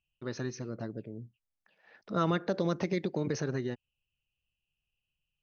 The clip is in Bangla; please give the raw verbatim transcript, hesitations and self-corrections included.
প্রেসারের সাথে থাকবে তুমি। তো আমারটা তোমার থেকে একটু কম প্রেসারে থাকি আমি।